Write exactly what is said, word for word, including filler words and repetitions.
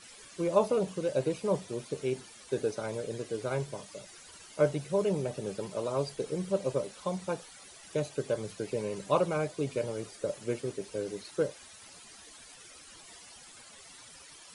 We also included additional tools to aid the designer in the design process. Our decoding mechanism allows the input of a complex gesture demonstration and automatically generates the visual declarative script.